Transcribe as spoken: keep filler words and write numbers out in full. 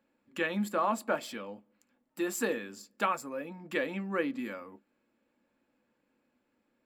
GameStar Special. This is Dazzling Game Radio.